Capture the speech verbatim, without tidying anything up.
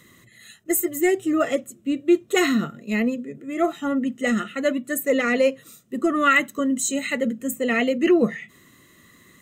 بس بذات الوقت بيتلهى، يعني بيروح هون بيتلهى، حدا بيتصل عليه بيكون واعدكم بشي، حدا بيتصل عليه بيروح.